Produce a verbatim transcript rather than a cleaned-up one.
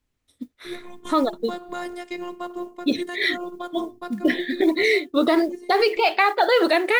Yang Oh nggak bisa. lompat banyak, yang lompat lompat, ditanya lompat lompat kamu. Bukan, tapi kayak kata tapi bukan